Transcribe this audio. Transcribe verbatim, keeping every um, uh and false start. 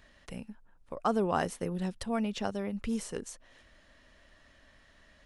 thing, for otherwise they would have torn each other in pieces.